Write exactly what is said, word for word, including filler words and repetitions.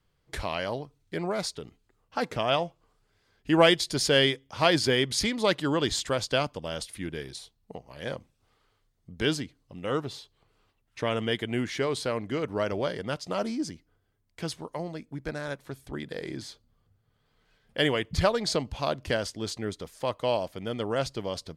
Kyle in Reston. Hi, Kyle. He writes to say, hi, Zabe. Seems like you're really stressed out the last few days. Oh, I am. Busy. I'm nervous. Trying to make a new show sound good right away, and that's not easy because we're only we've been at it for three days. Anyway, telling some podcast listeners to fuck off and then the rest of us to